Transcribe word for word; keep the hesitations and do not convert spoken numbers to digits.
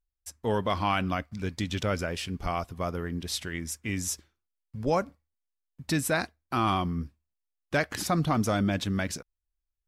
or behind like the digitization path of other industries is what does that, um, that sometimes I imagine makes it